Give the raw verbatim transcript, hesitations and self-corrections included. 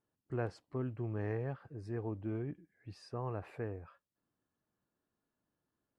Place Paul Doumer, zéro deux, huit cents La Fère